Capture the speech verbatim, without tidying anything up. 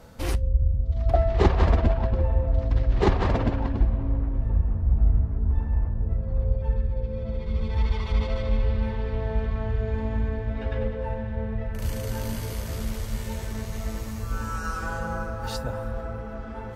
明日